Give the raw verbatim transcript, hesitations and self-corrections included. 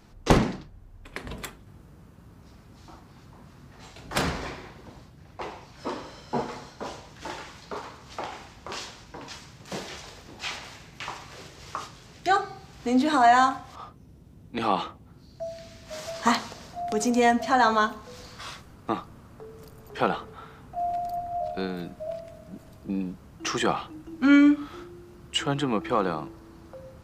哟，邻居好呀！你好。哎，我今天漂亮吗？啊，漂亮。嗯、呃，嗯，出去啊？嗯。穿这么漂亮，